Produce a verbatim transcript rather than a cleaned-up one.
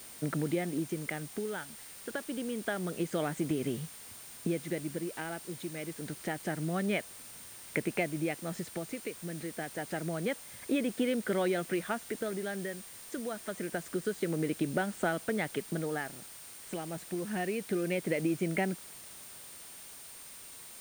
dan kemudian diizinkan pulang, tetapi diminta mengisolasi diri. Ia juga diberi alat uji medis untuk cacar monyet. Ketika didiagnosis positif menderita cacar monyet, ia dikirim ke Royal Free Hospital di London, sebuah fasilitas khusus yang memiliki bangsal penyakit menular. Selama sepuluh hari, Trunei tidak diizinkan